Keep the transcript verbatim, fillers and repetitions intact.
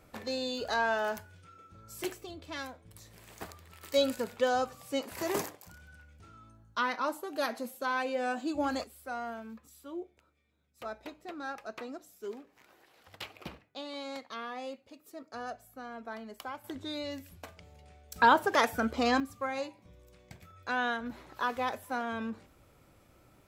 the uh, sixteen count things of Dove Sensitive. I also got Josiah, he wanted some soup. So I picked him up a thing of soup. And I picked him up some Vienna sausages. I also got some Pam spray. Um, I got some